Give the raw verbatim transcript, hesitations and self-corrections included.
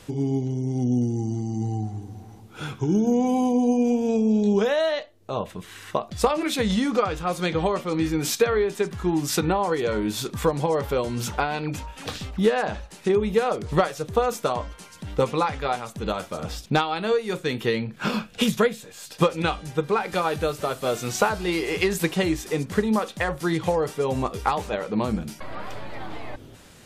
Ooh. Ooh. Hey. Oh, for fuck. So I'm going to show you guys how to make a horror film using the stereotypical scenarios from horror films, and yeah, here we go. Right, so first up, the black guy has to die first. Now, I know what you're thinking, he's racist. But no, the black guy does die first, and sadly, it is the case in pretty much every horror film out there at the moment.